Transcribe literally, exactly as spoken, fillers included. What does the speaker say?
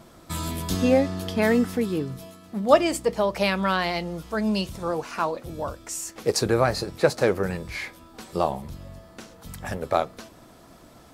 Here, caring for you. What is the pill camera, and bring me through how it works? It's a device that's just over an inch long and about